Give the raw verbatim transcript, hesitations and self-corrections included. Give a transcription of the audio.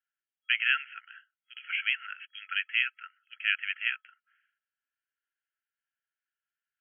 Begränsa mig och då försvinner spontaniteten och kreativiteten.